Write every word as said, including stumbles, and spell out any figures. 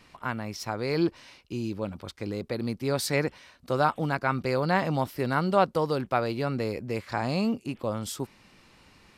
Ana Isabel, y bueno, pues que le permitió ser toda una campeona, emocionando a todo el pabellón de, de Jaén y con su